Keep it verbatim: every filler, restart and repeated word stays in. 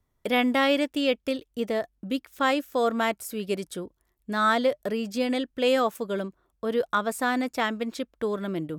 രണ്ടായിരത്തിഎട്ടിൽ ഇത് big five format സ്വീകരിച്ചു, നാല് റീജിയണൽ പ്ലേ ഓഫുകളും ഒരു അവസാന ചാമ്പ്യൻഷിപ്പ് ടൂർണമെന്റും.